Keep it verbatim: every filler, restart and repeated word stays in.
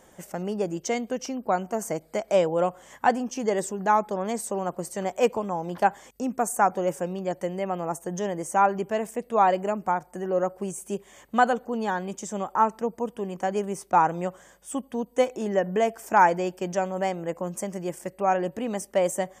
per famiglia di centocinquantasette euro. Ad incidere sul dato non è solo una questione economica. In passato le famiglie attendevano la stagione dei saldi per effettuare gran parte dei loro acquisti, ma da alcuni anni ci sono altre opportunità di risparmio, su tutte il Black Friday, che già a novembre consente di effettuare le prime spese